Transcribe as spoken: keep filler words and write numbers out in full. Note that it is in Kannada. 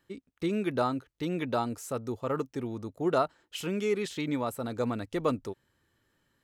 ಟಿಂಗ್ ಡಾಂಗ್ ಟಿಂಗ್ ಡಾಂಗ್ ಸದ್ದು ಹೊರಡುತ್ತಿರುವುದು ಕೂಡ ಶೃಂಗೇರಿ ಶ್ರೀನಿವಾಸನ ಗಮನಕ್ಕೆ ಬಂತು.